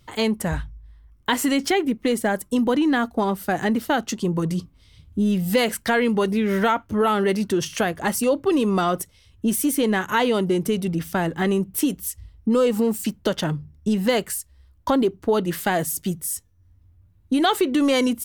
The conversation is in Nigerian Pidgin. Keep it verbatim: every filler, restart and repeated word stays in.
enter. As they check the place out, in body now come fire and the fire took in body. He vex, carrying body wrap round ready to strike. As he open his mouth, he see say na iron then take do the file and in teeth no even fit touch him. He vex, come they pour the fire spit. You not fit do me anything.